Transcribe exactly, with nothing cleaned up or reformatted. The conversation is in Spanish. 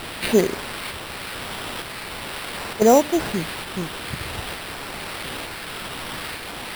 Sí. Creo que sí, sí.